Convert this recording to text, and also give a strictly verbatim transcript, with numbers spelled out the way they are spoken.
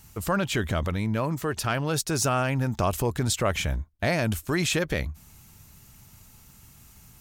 The furniture company known for timeless design and thoughtful construction, and free shipping.